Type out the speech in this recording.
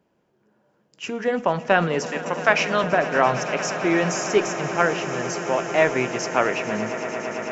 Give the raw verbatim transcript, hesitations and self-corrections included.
Children from families with professional backgrounds experience six encouragements for every discouragement.